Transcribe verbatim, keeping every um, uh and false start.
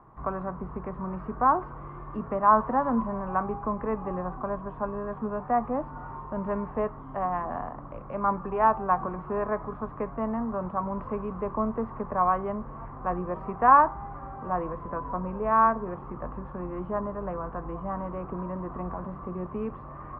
escoles artístiques municipals, i per altra, doncs, en l'àmbit concret de les escoles bressol i les ludoteques, doncs, hem, fet, eh, hem ampliat la col·lecció de recursos que tenen doncs, amb un seguit de contes que treballen la diversitat, la diversitat familiar, diversitat sexual i de gènere, la igualtat de gènere, que miren de trencar els estereotips,